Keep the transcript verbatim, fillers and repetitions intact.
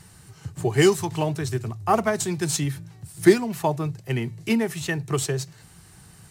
Voor heel veel klanten is dit een arbeidsintensief, veelomvattend en een inefficiënt proces